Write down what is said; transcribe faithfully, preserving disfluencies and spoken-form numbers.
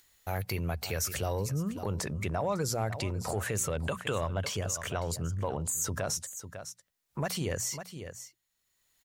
Den Matthias Clausen und genauer gesagt den Professor Doktor Matthias Clausen bei uns zu Gast. Matthias,